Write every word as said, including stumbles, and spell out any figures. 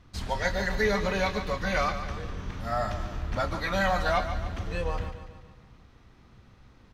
Pokoknya kayak ngerti ya, gede aku doke ya. Nah, bantu kene ya Mas ya. Iya Mas.